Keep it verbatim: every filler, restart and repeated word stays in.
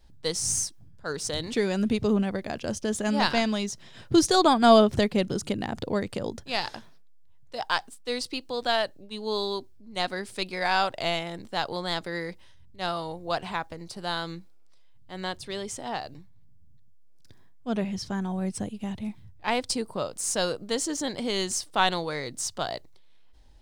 this person. True, and the people who never got justice, and yeah. the families who still don't know if their kid was kidnapped or killed. Yeah. The, uh, there's people that we will never figure out and that will never know what happened to them, and that's really sad. What are his final words that you got here? I have two quotes. So this isn't his final words, but